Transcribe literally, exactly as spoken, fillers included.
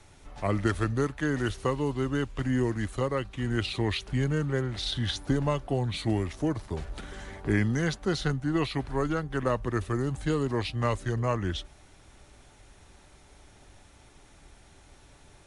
al defender que el Estado debe priorizar a quienes sostienen el sistema con su esfuerzo. En este sentido subrayan que la preferencia de los nacionales